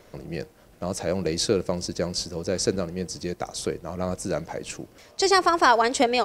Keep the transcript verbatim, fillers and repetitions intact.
里面。然后采用雷射的方式，将石头在肾脏里面直接打碎，然后让它自然排出。这项方法完全没有